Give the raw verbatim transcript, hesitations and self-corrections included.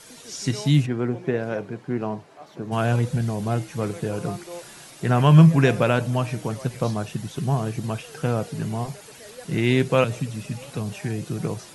Si, si, je veux le faire un peu plus lentement, à un rythme normal, tu vas le faire. Donc, généralement, même pour les balades, moi, je ne conseille pas marcher doucement, hein, je marche très rapidement. Et par la suite, je suis tout en sueur et tout. Donc,